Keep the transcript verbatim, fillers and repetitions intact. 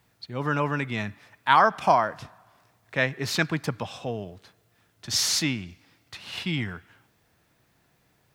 See, over and over and again, our part, okay, is simply to behold, to see, to hear